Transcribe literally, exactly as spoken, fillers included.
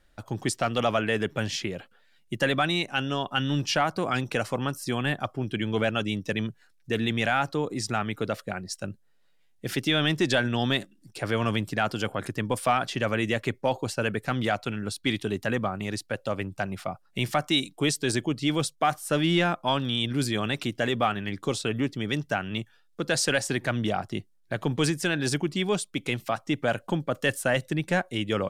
conquistando la Valle del Panjshir. I talebani hanno annunciato anche la formazione appunto di un governo ad interim dell'Emirato Islamico d'Afghanistan. Effettivamente già il nome, che avevano ventilato già qualche tempo fa, ci dava l'idea che poco sarebbe cambiato nello spirito dei talebani rispetto a vent'anni fa. E infatti questo esecutivo spazza via ogni illusione che i talebani nel corso degli ultimi vent'anni potessero essere cambiati. La composizione dell'esecutivo spicca infatti per compattezza etnica e ideologica.